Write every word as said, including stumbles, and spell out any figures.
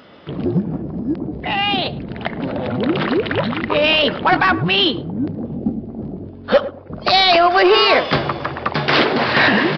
Hey! Hey, what about me? Hey, over here!